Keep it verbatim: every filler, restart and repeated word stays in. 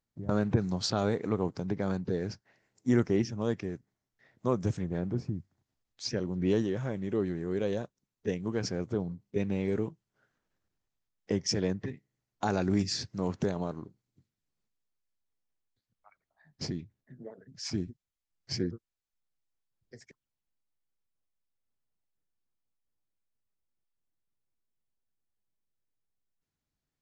Obviamente no sabe lo que auténticamente es. Y lo que dice, ¿no? De que, no, definitivamente si, si algún día llegas a venir o yo llego a ir allá, tengo que hacerte un té negro excelente a la Luis, no usted llamarlo. Sí, sí, sí.